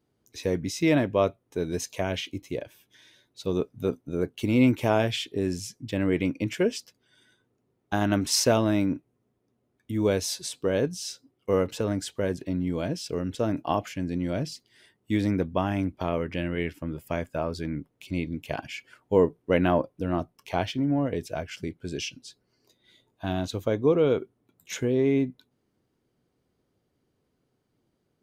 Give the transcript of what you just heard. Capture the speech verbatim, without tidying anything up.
C I B C, and I bought uh, this cash E T F. So the, the, the Canadian cash is generating interest, and I'm selling U S spreads, or I'm selling spreads in U S, or I'm selling options in U S using the buying power generated from the five thousand Canadian cash. Or right now, they're not cash anymore. It's actually positions. Uh, so if I go to trade,